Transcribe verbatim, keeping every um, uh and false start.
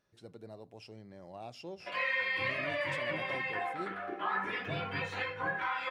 εξήντα πέντε να δω πόσο είναι ο άσος. Η νίκη ξαναπατάει κορυφή.